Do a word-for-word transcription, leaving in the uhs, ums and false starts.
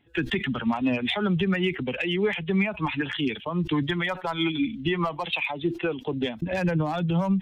تكبر، معناها الحلم ديما يكبر، اي واحد ديما يطمح للخير، فهمت، وديما يطلع ديما برشا حاجات القدام. انا نوعدهم